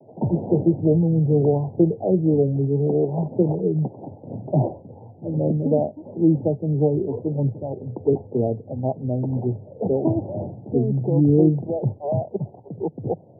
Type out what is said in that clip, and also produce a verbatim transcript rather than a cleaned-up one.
this woman was laughing, everyone was laughing at him. And then about three seconds later, someone shouted "bit bread," and that name just stuck for years.